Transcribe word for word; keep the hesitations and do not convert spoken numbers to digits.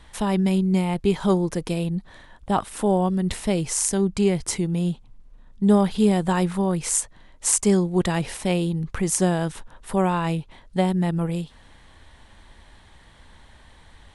if I may ne'er behold again that form and face so dear to me, nor hear thy voice, still would I fain preserve for aye their memory.